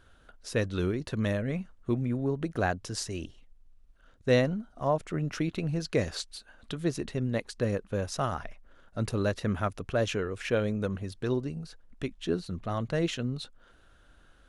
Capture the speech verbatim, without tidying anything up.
said Louis to Mary, whom you will be glad to see. Then, after entreating his guests to visit him next day at Versailles, and to let him have the pleasure of showing them his buildings, pictures, and plantations,